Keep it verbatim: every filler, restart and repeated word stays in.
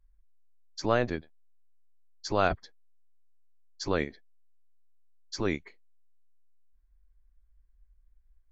slanted, slapped, slate, sleek.